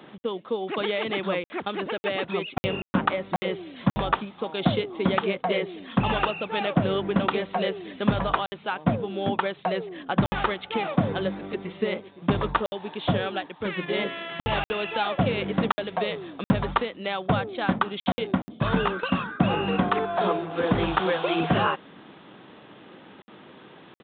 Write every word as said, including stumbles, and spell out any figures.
too cool for you anyway. I'm just a bad bitch, M I S S. I'ma keep talking shit till you get this. I'ma bust up in the club with no guest list. Them other artists, I keep them more restless. I don't French kiss unless it's fifty cent. Biblical, we can share them like the president. Damn, boys, I don't care, it's irrelevant. I'm heaven sent, now watch how I do this shit. Oh. I'm really, really hot.